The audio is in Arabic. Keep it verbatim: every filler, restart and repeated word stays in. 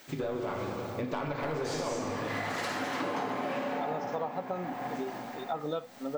كده قوي بعملها. انت عندك حاجه زي كده ولا؟ انا صراحه الاغلب